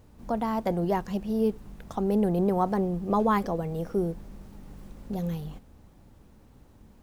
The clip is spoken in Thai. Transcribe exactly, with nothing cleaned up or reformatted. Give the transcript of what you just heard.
ก็ได้แต่หนูอยากให้พี่คอมเมนต์หนูนิดนึงว่ามันเมื่อวานกับวันนี้คือยังไง